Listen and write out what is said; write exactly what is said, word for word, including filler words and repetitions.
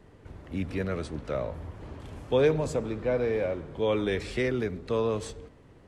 y tiene resultado. Podemos aplicar eh, alcohol gel en todos